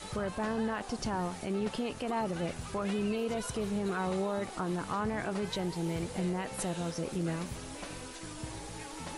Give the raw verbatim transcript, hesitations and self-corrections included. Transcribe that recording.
We're bound not to tell, and you can't get out of it, for he made us give him our word on the honor of a gentleman, and that settles it, you know.